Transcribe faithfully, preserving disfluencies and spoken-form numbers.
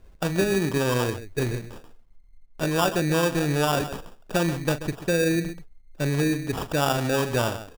a very glorious visit, and like a northern light comes but to fade and leave the sky no dust.